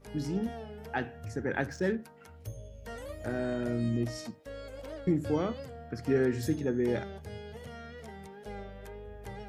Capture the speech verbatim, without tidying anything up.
cousine qui s'appelle Axel. Euh, mais si, une fois, parce que je sais qu'il avait